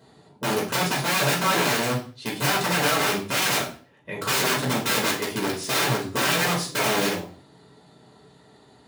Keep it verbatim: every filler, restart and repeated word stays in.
When the princess heard my name, she came to the garden and called out to my brother if he would sell his brand new stone.